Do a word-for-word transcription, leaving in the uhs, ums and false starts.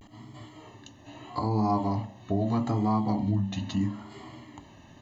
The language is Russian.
лава пол это лава мультики.